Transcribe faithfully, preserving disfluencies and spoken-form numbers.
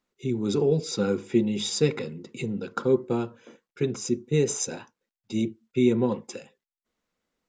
He was also finished second in the Coppa Principessa di Piemonte.